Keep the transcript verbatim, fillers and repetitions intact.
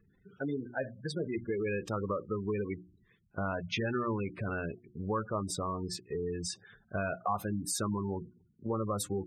I mean, I, this might be a great way to talk about the way that we uh, generally kind of work on songs is uh, often someone will, one of us will